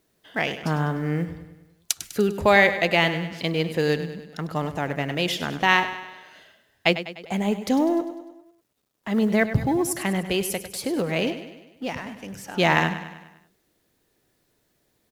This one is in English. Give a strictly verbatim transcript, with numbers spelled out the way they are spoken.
Right. Um, food court, again, Indian food. I'm going with Art of Animation on that. I and I don't. I mean, their pool's kind of basic too, right? Yeah, I think so. Yeah.